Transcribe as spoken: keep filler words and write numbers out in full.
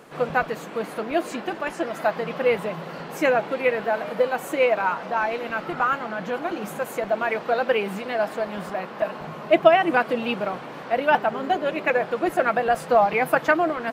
Contate su questo mio sito, e poi sono state riprese sia dal Corriere della Sera, da Elena Tebano, una giornalista, sia da Mario Calabresi nella sua newsletter. E poi è arrivato il libro, è arrivata Mondadori che ha detto: questa è una bella storia, facciamone una